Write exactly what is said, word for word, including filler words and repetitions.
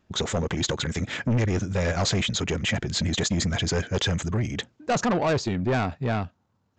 or former police dogs or anything. Maybe they're Alsatians or German Shepherds, and he's just using that as a, a term for the breed. That's kind of what I assumed, yeah, yeah.